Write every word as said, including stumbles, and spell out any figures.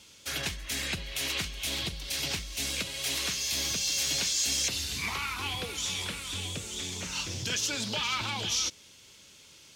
My house. This is my house.